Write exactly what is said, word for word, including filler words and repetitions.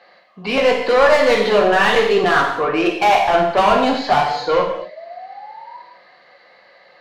Direttore del Giornale di Napoli è Antonio Sasso.